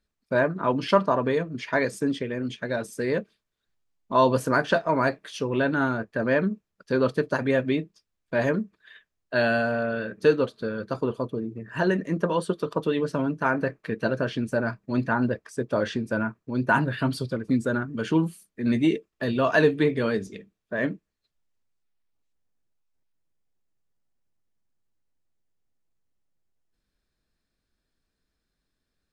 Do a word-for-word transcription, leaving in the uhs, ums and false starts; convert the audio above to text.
فاهم؟ او مش شرط عربيه، مش حاجه اسينشال يعني، مش حاجه اساسيه. اه بس معاك شقه ومعاك شغلانه تمام، تقدر تفتح بيها بيت. فاهم؟ آه تقدر ت- تاخد الخطوه دي. هل إن- انت بقى وصلت الخطوه دي مثلا وانت عندك تلاتة وعشرين سنه، وانت عندك ستة وعشرين سنه، وانت عندك خمسة وتلاتين سنه؟ بشوف ان دي اللي هو الف ب جواز يعني. فاهم؟